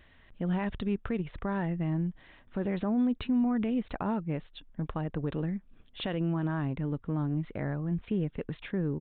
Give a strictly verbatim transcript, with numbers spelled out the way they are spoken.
"He'll have to be pretty spry, then, for there's only two more days to August," replied the whittler, shutting one eye to look along his arrow and see if it was true.